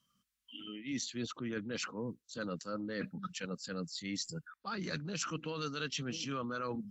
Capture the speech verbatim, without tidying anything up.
Истинско и Агнешко, цената не е покачена, цената си е иста. Па и Агнешко тоа да речеме жива мера